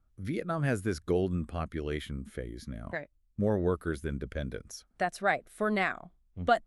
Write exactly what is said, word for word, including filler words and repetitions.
Vietnam has this golden population phase now. Right. More workers than dependents. That's right, for now. Mm. But